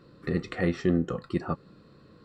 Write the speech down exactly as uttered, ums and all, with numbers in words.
education dot github